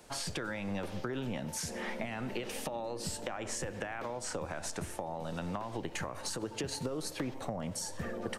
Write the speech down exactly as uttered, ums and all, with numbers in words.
clustering of brilliance, and it falls, I said that also has to fall in a novelty trough. So with just those three points, the